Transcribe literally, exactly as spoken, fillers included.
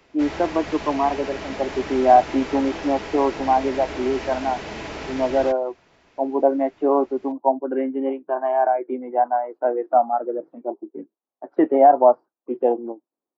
कि सब बच्चों को मार्गदर्शन करती थी यार कि तुम इसमें अच्छे हो, तुम आगे जाके ये करना, तुम अगर कंप्यूटर में अच्छे हो तो तुम कंप्यूटर इंजीनियरिंग करना यार, आईटी में जाना, ऐसा वैसा मार्गदर्शन करते थे। अच्छे थे यार बॉस टीचर लोग।